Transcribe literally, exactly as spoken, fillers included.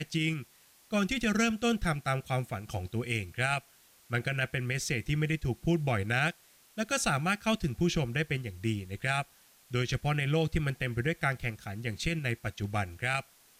จริงก่อนที่จะเริ่มต้นทำตามความฝันของตัวเองครับมันก็นับเป็นเมสเสจที่ไม่ได้ถูกพูดบ่อยนักและก็สามารถเข้าถึงผู้ชมได้เป็นอย่างดีนะครับโดยเฉพาะในโลกที่มันเต็มไปด้วยการแข่งขันอย่างเช่นในปัจจุบันครับ